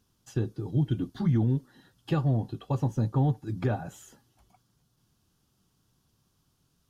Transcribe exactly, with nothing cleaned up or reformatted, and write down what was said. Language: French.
sept route de Pouillon, quarante, trois cent cinquante Gaas